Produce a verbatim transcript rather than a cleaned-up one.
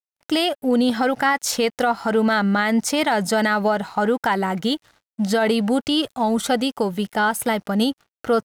ले उनीहरूका क्षेत्रहरूमा मान्छे र जनावरहरूका लागि जडीबुटी औषधिको विकासलाई पनि प्रोत्साहित